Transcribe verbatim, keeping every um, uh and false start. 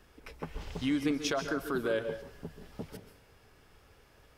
Using Chucker for the